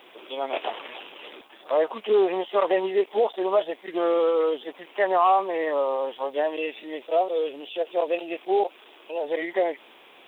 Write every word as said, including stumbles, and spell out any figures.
demain matin. Alors, écoute, euh, je me suis organisé pour, c'est dommage, j'ai plus de, j'ai plus de caméra, mais euh, j'aurais bien aimé filmer ça. Euh, je me suis assez organisé pour. On avait eu quand même